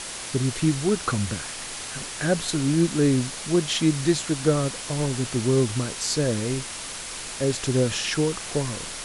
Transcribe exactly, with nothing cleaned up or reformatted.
But if he would come back, how absolutely would she disregard all that the world might say as to their short quarrel?